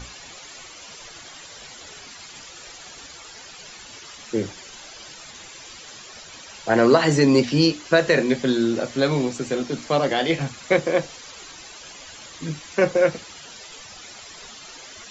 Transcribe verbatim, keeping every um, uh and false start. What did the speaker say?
مم. انا ملاحظ ان في باترن في الافلام والمسلسلات اللي بتتفرج عليها.